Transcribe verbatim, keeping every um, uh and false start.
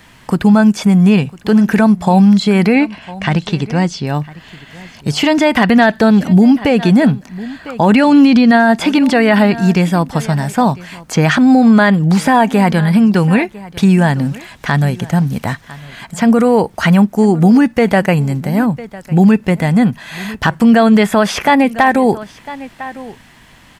그 도망치는 일 또는 그런 범죄를 가리키기도 하지요. 출연자의 답에 나왔던 몸빼기는 어려운 일이나 책임져야 할 일에서 벗어나서 제 한 몸만 무사하게 하려는 행동을 비유하는 단어이기도 합니다. 참고로 관용구 몸을 빼다가 있는데요. 몸을 빼다는 바쁜 가운데서 시간을 따로